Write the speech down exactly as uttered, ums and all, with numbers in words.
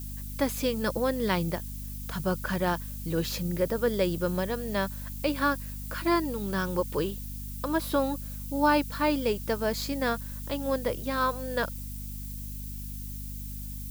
ꯇꯁꯦꯡꯅ ꯑꯣꯟꯂꯥꯏꯟꯗ ꯊꯕꯛ ꯈꯔ ꯂꯣꯏꯁꯤꯟꯒꯗꯕ ꯂꯩꯕ ꯃꯔꯝꯅ ꯑꯩꯍꯥꯛ ꯈꯔ ꯅꯨꯡꯅꯥꯡꯕ ꯄꯣꯛꯏ, ꯑꯃꯁꯨꯡ ꯋꯥꯏ ꯐꯥꯏ ꯂꯩꯇꯕ ꯑꯁꯤꯅ ꯑꯩꯉꯣꯟꯗ ꯌꯥꯝꯅ